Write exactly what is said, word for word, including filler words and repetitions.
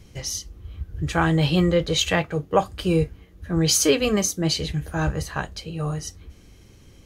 this and trying to hinder, distract or block you from receiving this message from Father's heart to yours.